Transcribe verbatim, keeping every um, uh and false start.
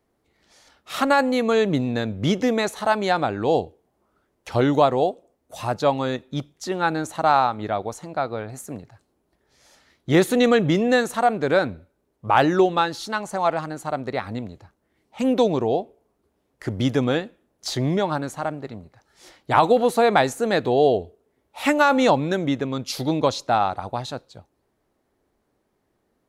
하나님을 믿는 믿음의 사람이야말로 결과로 과정을 입증하는 사람이라고 생각을 했습니다. 예수님을 믿는 사람들은 말로만 신앙생활을 하는 사람들이 아닙니다. 행동으로 그 믿음을 증명하는 사람들입니다. 야고보서의 말씀에도 행함이 없는 믿음은 죽은 것이다 라고 하셨죠.